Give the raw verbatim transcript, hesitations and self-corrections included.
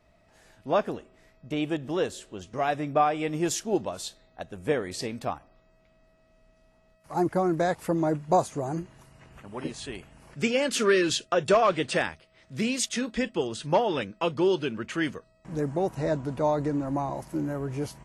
Luckily, David Bliss was driving by in his school bus at the very same time. I'm coming back from my bus run. And what do you see? The answer is a dog attack. These two pit bulls mauling a golden retriever. They both had the dog in their mouth, and they were just